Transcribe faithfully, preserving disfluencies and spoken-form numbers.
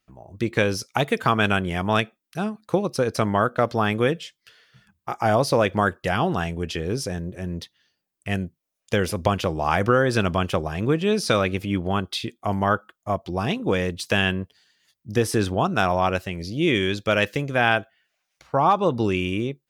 YAML, because I could comment on YAML like, oh, cool, it's a, it's a markup language. I also like markdown languages, and and and there's a bunch of libraries and a bunch of languages. So like if you want to, a markup language, then this is one that a lot of things use. But I think that probably